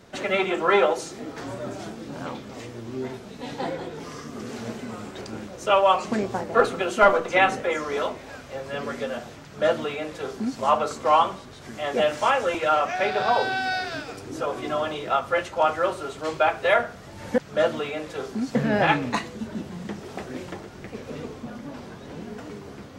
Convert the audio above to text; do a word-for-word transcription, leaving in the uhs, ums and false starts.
Canadian reels. So um, first we're going to start with the Gaspé reel, and then we're going to medley into Lava Strong, and then finally uh, Pays de Haut. So if you know any uh, French quadrilles, there's room back there. Medley into back.